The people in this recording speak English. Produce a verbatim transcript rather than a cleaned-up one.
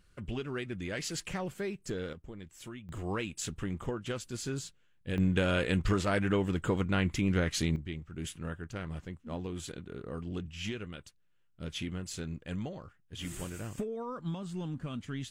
obliterated the ISIS caliphate, uh, appointed three great Supreme Court justices, and uh, and presided over the COVID nineteen vaccine being produced in record time. I think all those are legitimate achievements and, and more, as you pointed out. Four Muslim countries,